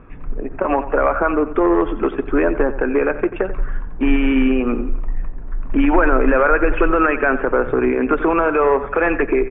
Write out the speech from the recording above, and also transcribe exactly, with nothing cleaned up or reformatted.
Estamos trabajando todos los estudiantes hasta el día de la fecha y, y bueno, y la verdad que el sueldo no alcanza para sobrevivir. Entonces uno de los frentes que